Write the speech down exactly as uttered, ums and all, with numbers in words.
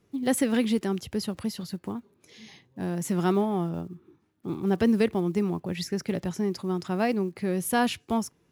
Là, c'est vrai que j'étais un petit peu surprise sur ce point. Heu, c'est vraiment, heu, on on n'a pas de nouvelles pendant des mois, quoi, jusqu'à ce que la personne ait trouvé un travail donc heu, ça, je pense